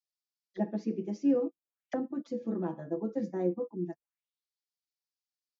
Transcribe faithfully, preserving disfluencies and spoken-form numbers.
La precipitació tant pot ser formada de gotes d'aigua com de calç.